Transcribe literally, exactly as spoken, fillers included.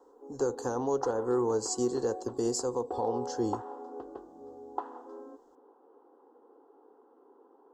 The camel driver was seated at the base of a palm tree.